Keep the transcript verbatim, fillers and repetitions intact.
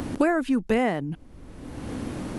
Where have you been?